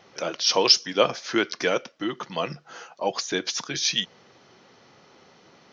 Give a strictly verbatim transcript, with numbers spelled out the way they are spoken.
Als Schauspieler führt Gerd Böckmann auch selbst Regie.